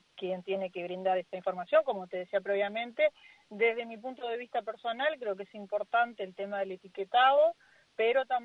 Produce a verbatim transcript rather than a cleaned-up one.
quien tiene que brindar esta información, como te decía previamente. Desde mi punto de vista personal, creo que es importante el tema del etiquetado, pero también